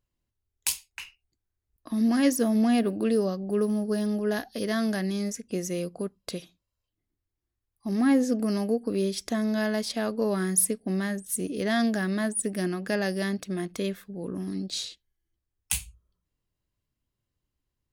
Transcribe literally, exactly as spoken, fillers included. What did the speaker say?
Omwezi omweru guli waggulu mu bwengula era nga n'enzikiza ekutte. Omwezi guno gukubye ekitangaala kyagwo wansi ku mazzi era ng'amazzi gano galaga nti mateefu bulungi.